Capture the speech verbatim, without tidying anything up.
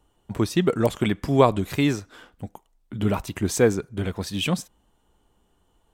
possible lorsque les pouvoirs de crise, donc de l'article seize de la Constitution,